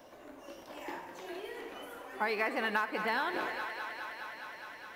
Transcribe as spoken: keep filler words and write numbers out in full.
Are you guys gonna knock it down?